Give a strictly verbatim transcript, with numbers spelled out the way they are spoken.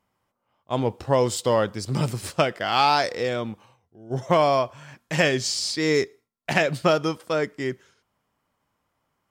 I'm a pro star at this motherfucker. I am raw as shit at motherfucking